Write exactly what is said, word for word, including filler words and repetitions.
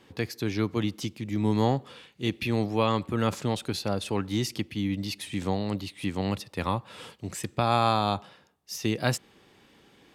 Texte géopolitique du moment, et puis on voit un peu l'influence que ça a sur le disque, et puis une disque suivant, disque suivant, et cetera. Donc c'est pas... C'est assez...